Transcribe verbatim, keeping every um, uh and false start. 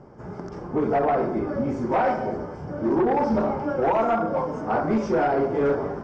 Вы давайте не зевайте, дружно, хором отвечайте.